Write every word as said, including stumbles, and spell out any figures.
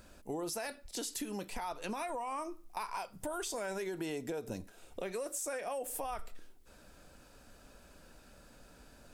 Or is that just too macabre? Am I wrong? I, I, personally, I think it would be a good thing. Like, let's say, oh, fuck,